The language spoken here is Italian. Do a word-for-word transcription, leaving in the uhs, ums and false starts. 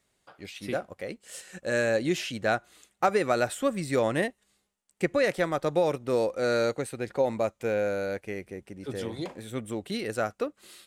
Yoshida, sì. ok. Uh, Yoshida aveva la sua visione, che poi ha chiamato a bordo uh, questo del combat uh, che, che, che dite Suzuki. Suzuki, esatto.